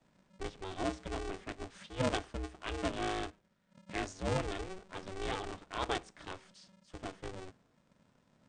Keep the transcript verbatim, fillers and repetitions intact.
mich mal rausgenommen und vielleicht noch vier oder fünf andere Personen, also mir auch noch Arbeitskraft zur Verfügung